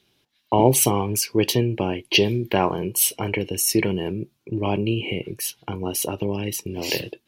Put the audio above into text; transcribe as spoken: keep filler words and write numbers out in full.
All songs written by Jim Vallance under the pseudonym Rodney Higgs unless otherwise noted.